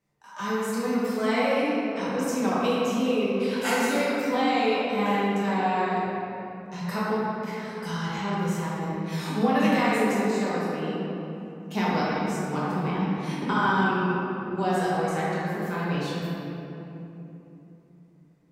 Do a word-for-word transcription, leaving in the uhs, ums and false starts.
I was doing a play. I was, you know, eighteen. I was doing a play, and, uh, a couple God, how did this happen? One of the guys that was in the show with me, Kent Williams, wonderful man, um, was a voice actor for Funimation